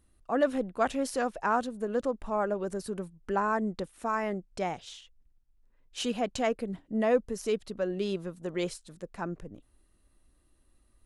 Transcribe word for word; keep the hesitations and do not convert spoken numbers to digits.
Olive had got herself out of the little parlour with a sort of blind, defiant dash. She had taken no perceptible leave of the rest of the company.